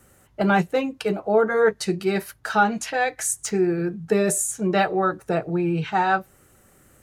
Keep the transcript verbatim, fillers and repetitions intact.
And I think in order to give context to this network that we have